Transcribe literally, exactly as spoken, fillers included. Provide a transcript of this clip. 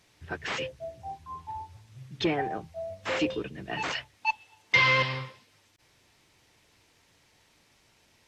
Faksi. Geno. Sigurne veze.